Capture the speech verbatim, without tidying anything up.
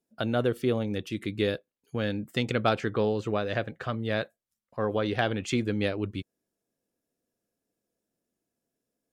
another feeling that you could get when thinking about your goals or why they haven't come yet or why you haven't achieved them yet would be